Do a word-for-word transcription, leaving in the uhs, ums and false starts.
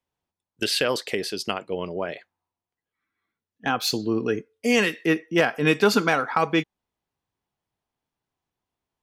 the sales case is not going away. Absolutely. And it, it yeah, and it doesn't matter how big